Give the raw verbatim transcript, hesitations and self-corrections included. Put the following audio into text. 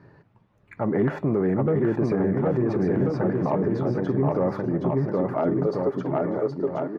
Am elften November wird es einen Sankt Martinsumzug im Dorf geben.